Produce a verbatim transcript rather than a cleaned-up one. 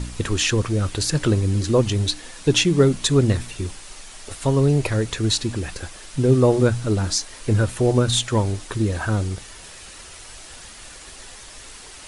It was shortly after settling in these lodgings that she wrote to a nephew the following characteristic letter, no longer, alas, in her former strong, clear hand.